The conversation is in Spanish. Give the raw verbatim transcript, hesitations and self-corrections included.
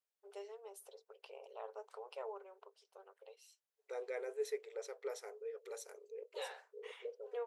de semestres, porque la verdad como que aburre un poquito, ¿no crees? Dan ganas de seguirlas aplazando y aplazando y aplazando. Y aplazando. No